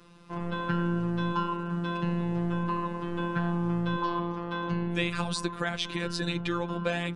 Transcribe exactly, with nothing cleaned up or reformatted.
They house the crash kits in a durable bag.